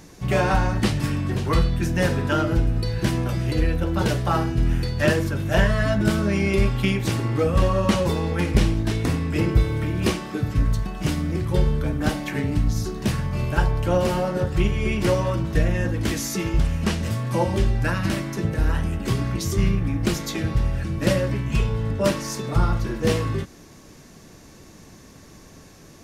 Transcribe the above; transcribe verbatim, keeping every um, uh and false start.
God, the work is never done. I'm here to find a pot as the family keeps growing. Maybe the fruit in the coconut trees not gonna be your delicacy. And all night tonight you'll be singing this tune. Never eat what's smarter than